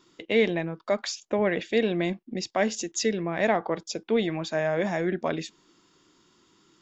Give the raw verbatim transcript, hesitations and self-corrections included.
eelnenud kaks story-filmi, mis paistsid silma erakordse tuimuse ja üheülbalisusega.